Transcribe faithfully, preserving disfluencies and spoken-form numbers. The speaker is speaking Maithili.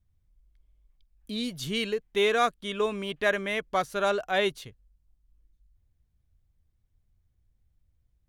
ई झील तेरह किलोमीटरमे पसरल अछि।